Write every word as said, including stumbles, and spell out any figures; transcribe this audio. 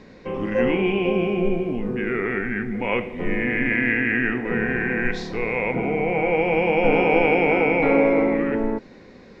Грюмей могилы самой.